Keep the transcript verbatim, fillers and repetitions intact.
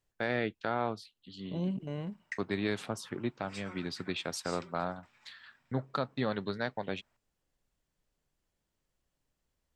pé e tal, que Uhum. poderia facilitar a minha vida se eu deixasse ela lá no canto de ônibus, né? Quando a gente